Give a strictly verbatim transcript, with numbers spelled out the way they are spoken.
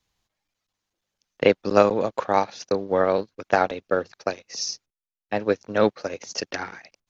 They blow across the world without a birthplace, and with no place to die.